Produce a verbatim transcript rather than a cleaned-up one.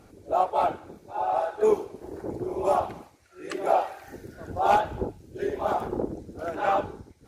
delapan, satu, dua, tiga, empat, lima, enam,